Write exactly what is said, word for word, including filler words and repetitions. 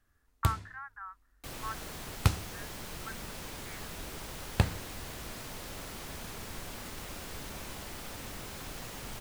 ਆਖਰਾਂ ਦਾ